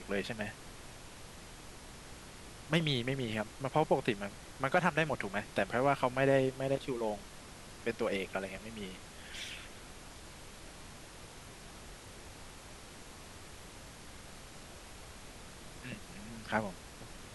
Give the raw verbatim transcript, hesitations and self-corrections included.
เลยใช่ไหมไม่มีไม่มีครับเพราะปกติมันมันก็ทำได้หมดถูกไหมแต่เพราะว่าเขาไม่ได้ไม่ได้ชูโรงเป็นตัวเอกอะไรเงี้ยไม่มีอืมครับผม